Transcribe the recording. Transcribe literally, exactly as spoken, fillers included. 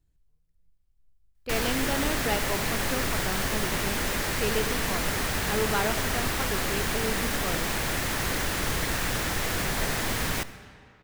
তেলেংগানাৰ প্ৰায় পঁসত্তৰ শতাংশ লোকে তেলেগু কয় আৰু বাৰ শতাংশ লোকে উৰ্দু কয়।